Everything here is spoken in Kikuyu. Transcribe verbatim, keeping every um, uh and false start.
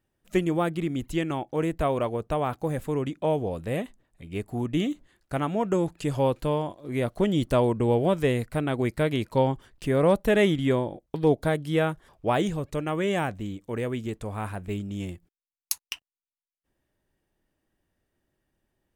Thĩinĩ wa ngirimiti ĩno ũrĩtaũragwo ta wa kũhe bũrũri o wothe, gĩkundi, kana mũndũ kĩhoto gĩa kũnyita ũndũ o wothe kana gwĩka gĩko kĩorotereirio ũthũkangia wa ihoto na wĩyathi ũrĩa wĩigĩtwo haha thĩinĩ.